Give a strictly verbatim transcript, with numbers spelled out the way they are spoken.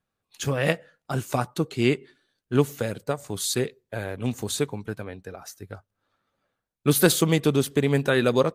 cioè al fatto che l'offerta fosse, eh, non fosse completamente elastica. Lo stesso metodo sperimentale di laboratorio